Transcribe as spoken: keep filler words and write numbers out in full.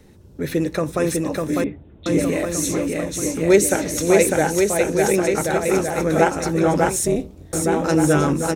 within the confines of the yes, yes, we're satisfied that, we're satisfied that, that, that, that, that, that, that, that, that, that,